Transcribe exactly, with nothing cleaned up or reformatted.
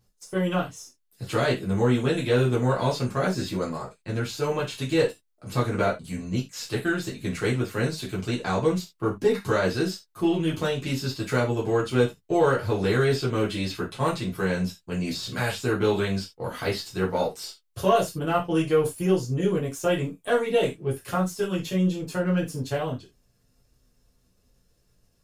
It's very nice. That's right. And the more you win together, the more awesome prizes you unlock. And there's so much to get. I'm talking about unique stickers that you can trade with friends to complete albums for big prizes, cool new playing pieces to travel the boards with, or hilarious emojis for taunting friends when you smash their buildings or heist their vaults. Plus, Monopoly Go feels new and exciting every day with constantly changing tournaments and challenges.